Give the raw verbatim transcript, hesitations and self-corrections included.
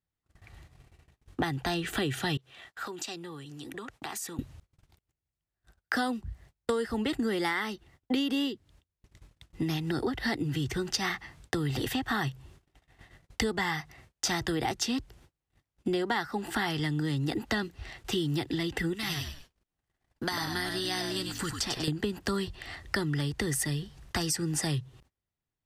Bàn tay phẩy phẩy, không che nổi những đốt đã rụng. Không, tôi không biết người là ai, đi đi. Nén nỗi uất hận vì thương cha, tôi lễ phép hỏi. Thưa bà, cha tôi đã chết. Nếu bà không phải là người nhẫn tâm thì nhận lấy thứ này. Bà Maria liền vụt chạy đến bên tôi, cầm lấy tờ giấy, tay run rẩy.